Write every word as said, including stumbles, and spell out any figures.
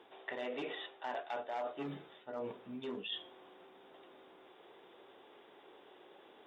Credits are adapted from Muse.